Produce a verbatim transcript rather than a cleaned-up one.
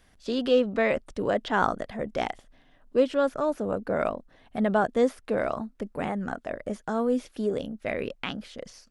She gave birth to a child at her death, which was also a girl, and about this girl the grandmother is always feeling very anxious.